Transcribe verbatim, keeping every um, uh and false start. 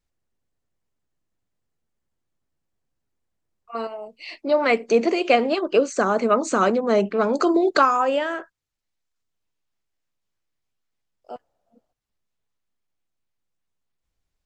Ờ, nhưng mà chị thích cái cảm giác mà kiểu sợ thì vẫn sợ nhưng mà vẫn có muốn coi á.